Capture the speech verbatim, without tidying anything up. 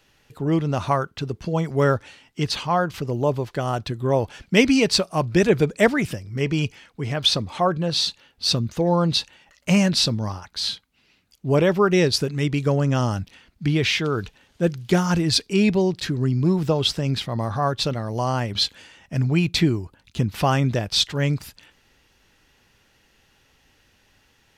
root in the heart to the point where it's hard for the love of God to grow. Maybe it's a bit of everything. Maybe we have some hardness, some thorns, and some rocks. Whatever it is that may be going on, be assured that God is able to remove those things from our hearts and our lives, and we too can find that strength